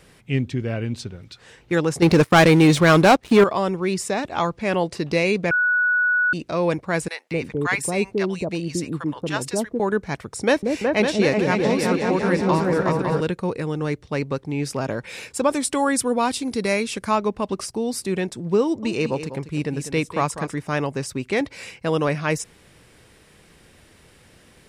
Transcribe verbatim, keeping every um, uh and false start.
into that incident. You're listening to the Friday News Roundup here on Reset. Our panel today, C E O and President David Greising, W B E Z criminal justice reporter Patrick Smith, and Shia Campos, reporter and author of the Politico Illinois Playbook newsletter. Some other stories we're watching today. Chicago public school students will be able to compete in the state cross-country final this weekend. Illinois high